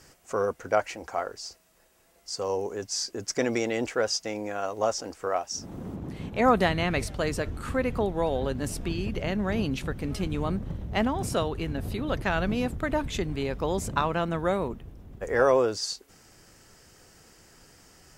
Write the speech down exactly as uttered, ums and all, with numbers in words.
for production cars. So it's, it's going to be an interesting uh, lesson for us. Aerodynamics plays a critical role in the speed and range for Continuum, and also in the fuel economy of production vehicles out on the road. The aero is